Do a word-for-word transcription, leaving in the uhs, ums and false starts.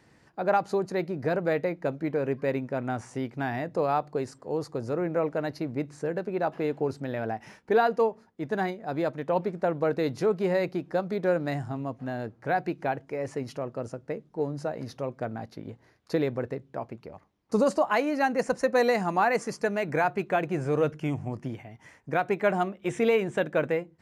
अगर आप सोच रहे कि घर बैठे कंप्यूटर रिपेयरिंग करना सीखना है तो आपको इस कोर्स को ज़रूर इनरोल करना चाहिए। विद सर्टिफिकेट आपको ये कोर्स मिलने वाला है। फिलहाल तो इतना ही। अभी अपने टॉपिक की तरफ बढ़ते हैं, जो कि है कि कंप्यूटर में हम अपना ग्राफिक कार्ड कैसे इंस्टॉल कर सकते हैं, कौन सा इंस्टॉल करना चाहिए। चलिए बढ़ते टॉपिक की ओर। तो दोस्तों आइए जानते हैं सबसे पहले हमारे सिस्टम में ग्राफिक कार्ड की ज़रूरत क्यों होती है। ग्राफिक कार्ड हम इसीलिए इंसर्ट करते हैं